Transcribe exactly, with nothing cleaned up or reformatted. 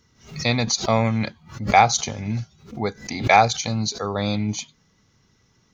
in its own bastion, with the bastions arranged